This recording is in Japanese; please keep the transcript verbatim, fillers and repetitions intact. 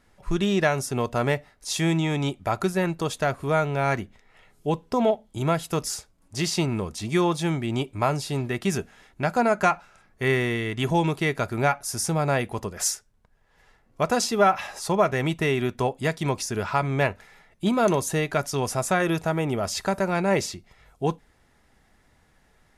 フリーランスのため収入に漠然とした不安があり、夫も今一つ自身の事業準備に慢心できず、なかなか、えー、リフォーム計画が進まないことです。私はそばで見ているとやきもきする反面、今の生活を支えるためには仕方がないし、